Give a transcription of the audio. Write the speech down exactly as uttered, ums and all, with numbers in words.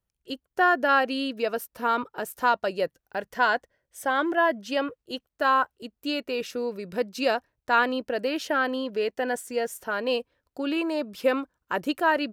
इक़्तादारी व्यवस्थाम् अस्थापयत्, अर्थात् साम्राज्यम् इक़्ता इत्येतेषु विभज्य तानि प्रदेशानि वेतनस्य स्थाने कुलीनेभ्यम् अधिकारिभ्यः